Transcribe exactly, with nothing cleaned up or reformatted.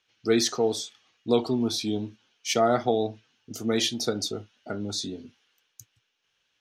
Racecourse, Local Museum, Shire Hall, Information Centre and Museum.